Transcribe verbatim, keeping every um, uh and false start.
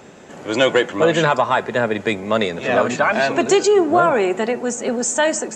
There was no great promotion. Well, it didn't have a hype. It didn't have any big money in the yeah, promotion. Um, but did you worry that it was it was so successful